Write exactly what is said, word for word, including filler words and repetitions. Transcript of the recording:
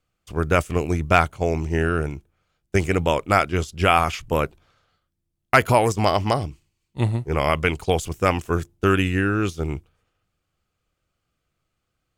So we're definitely back home here and thinking about not just Josh, but I call his mom mom. Mm-hmm. You know, I've been close with them for thirty years, and